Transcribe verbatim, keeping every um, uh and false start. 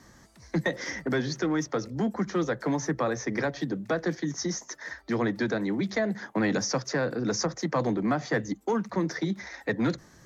Et ben justement, il se passe beaucoup de choses, à commencer par l'essai gratuit de Battlefield six durant les deux derniers week-ends. On a eu la sortie, la sortie pardon, de Mafia The Old Country et de notre